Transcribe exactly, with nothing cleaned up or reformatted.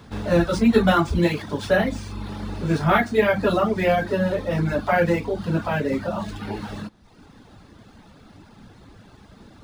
Uh, het was niet een baan van negen tot vijf. Het is hard werken, lang werken en een paar weken op en een paar weken af.